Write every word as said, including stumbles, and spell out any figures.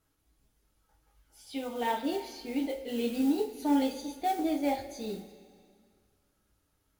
Sur la rive sud, les limites sont les systèmes désertiques.